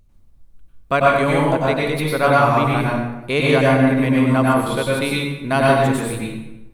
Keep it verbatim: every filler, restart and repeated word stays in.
ਪਰ ਕਿਉਂ ਅਤੇ ਕਿਸ ਤਰ੍ਹਾਂ ਹਾਵੀ ਹਨ, ਇਹ ਜਾਣਨ ਦੀ ਮੈਨੂੰ ਨਾ ਫੁਰਸਤ ਸੀ, ਨਾ ਦਿਲਚਸਪੀ।